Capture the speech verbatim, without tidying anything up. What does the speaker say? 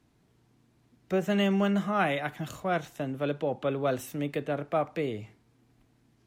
Byddwn i'n mwynhau ac yn chwerthin fel y bobl welsom mi gyda'r babi.